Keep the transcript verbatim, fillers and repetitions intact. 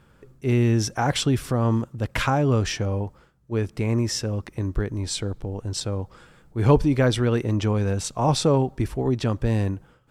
is actually from the Kylo show with Danny Silk and Brittany Serple. And so we hope that you guys really enjoy this. Also, before we jump in,